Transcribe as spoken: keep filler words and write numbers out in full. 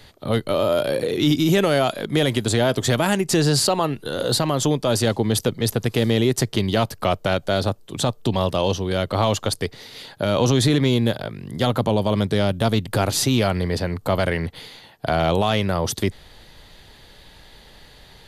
Hienoja, mielenkiintoisia ajatuksia. Vähän itse asiassa saman, samansuuntaisia kuin mistä, mistä tekee mieli itsekin jatkaa. Tämä, tämä sattumalta osui aika hauskasti. Osui silmiin jalkapallovalmentaja David Garcian nimisen kaverin lainaus Twitterissä.